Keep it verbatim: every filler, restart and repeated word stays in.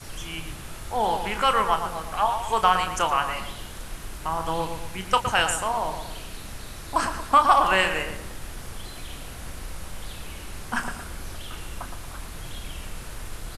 이, 어, 밀가루를 만든 건데, 아, 그거 난 인정 안 해. 아, 너 밀떡파였어? 왜, 왜?